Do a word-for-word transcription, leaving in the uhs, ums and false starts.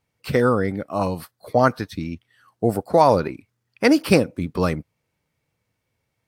caring of quantity over quality. And he can't be blamed.